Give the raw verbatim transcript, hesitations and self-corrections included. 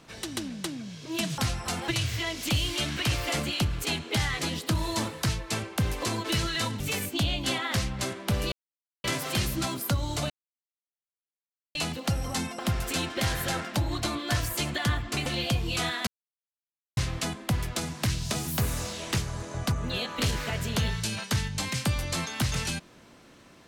Не приходи, не приходи, тебя не жду. Убил люк стеснения, я стиснув зубы, иду. Тебя забуду навсегда без ления. Не приходи.